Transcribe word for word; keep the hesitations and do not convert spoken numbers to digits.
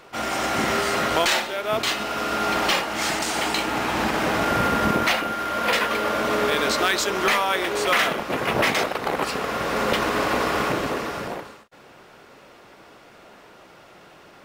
Pump that up. And it's nice and dry inside.